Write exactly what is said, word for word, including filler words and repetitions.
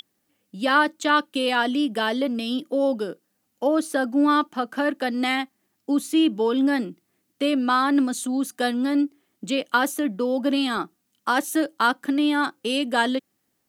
या झाके आह्‌ली गल्ल नेईं होग ओह् सगुआं फखर कन्नै उस्सी बोलङन ते मान मसूस करङन जे अस डोगरे आं अस आखने आं एह् गल्ल